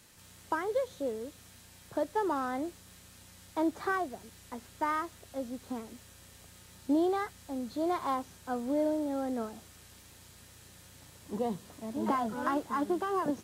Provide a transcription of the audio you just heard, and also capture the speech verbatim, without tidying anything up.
Find your shoes, put them on, and tie them as fast as you can. Nina and Gina S. of Wheeling, Illinois. Okay. Guys, I, I think I have a